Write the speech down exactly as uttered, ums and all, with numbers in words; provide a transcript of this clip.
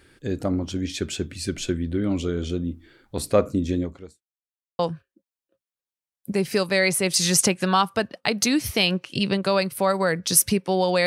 Tam oczywiście przepisy przewidują, że jeżeli ostatni dzień okresu they feel very safe to just take them off. But I do think even going forward, just people will wear